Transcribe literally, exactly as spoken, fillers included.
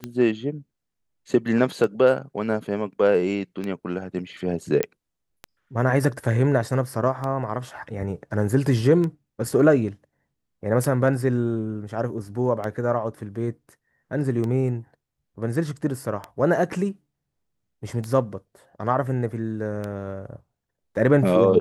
زي الجيم. سيب لي نفسك بقى وانا هفهمك بقى ايه الدنيا كلها هتمشي فيها ازاي. ما انا عايزك تفهمني عشان انا بصراحه ما اعرفش ح- يعني انا نزلت الجيم بس قليل. يعني مثلا بنزل مش عارف اسبوع بعد كده اقعد في البيت، انزل يومين، ما بنزلش كتير الصراحه. وانا اكلي مش متظبط. انا اعرف ان في ال تقريبا في اه